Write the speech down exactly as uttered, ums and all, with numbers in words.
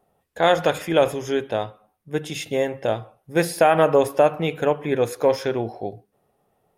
Każda chwila zużyta, wyciśnięta, wyssana do ostatniej kropli rozkoszy ruchu.